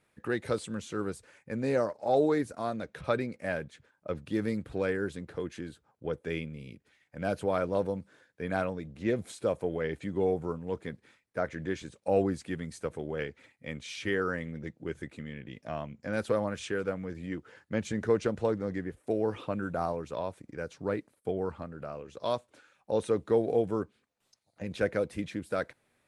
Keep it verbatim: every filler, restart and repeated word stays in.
great customer service, and they are always on the cutting edge of giving players and coaches what they need. And that's why I love them. They not only give stuff away. If you go over and look at Doctor Dish, is always giving stuff away and sharing the, with the community. Um, and that's why I want to share them with you. Mention Coach Unplugged, they'll give you four hundred dollars off. That's right, four hundred dollars off. Also, go over and check out teach hoops dot com.